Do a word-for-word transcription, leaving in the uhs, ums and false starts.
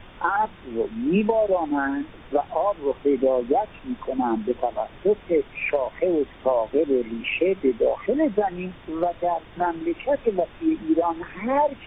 ابر رو میبارانند و آب رو هدایت میکنند به توسط شاخه و ساقه و ریشه به داخل زمین و در مملکت وسیع ایران هر